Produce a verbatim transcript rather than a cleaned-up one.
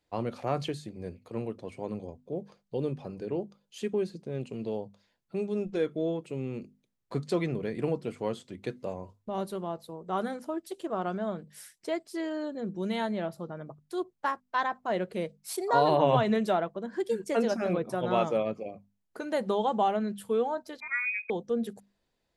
마음을 가라앉힐 수 있는 그런 걸 더 좋아하는 것 같고, 너는 반대로 쉬고 있을 때는 좀 더 흥분되고 좀 극적인 노래 이런 것들을 좋아할 수도 있겠다. 맞아, 맞아. 나는 솔직히 말하면 재즈는 문외한이라서 나는 막 뚜빠 빠라빠 이렇게 신나는 것만 아, 있는 줄 알았거든. 흑인 재즈 같은 거 한창, 어, 있잖아. 맞아, 맞아. 근데 너가 말하는 조용한 재즈도 어떤지